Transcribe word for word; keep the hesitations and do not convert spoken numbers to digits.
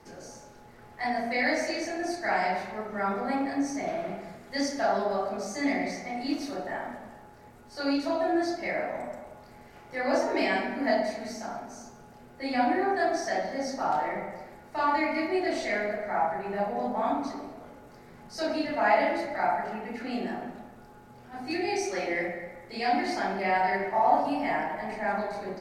And the Pharisees and the scribes were grumbling and saying, "This fellow welcomes sinners and eats with them." So he told them this parable. There was a man who had two sons. The younger of them said to his father, "Father, give me the share of the property that will belong to me." So he divided his property between them. A few days later, the younger son gathered all he had and traveled to a